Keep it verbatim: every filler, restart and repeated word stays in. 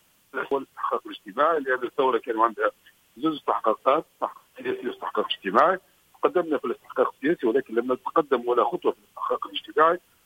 الأخوة الاستحقاق الاجتماعي، لأن الثورة كان عندها زوج استحقاقات، استحقاق سياسي واستحقاق اجتماعي. تقدمنا في الاستحقاق السياسي ولكن لم نتقدم ولا خطوة في الاستحقاق الاجتماعي،